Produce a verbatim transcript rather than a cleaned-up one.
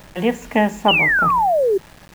Королевская собака.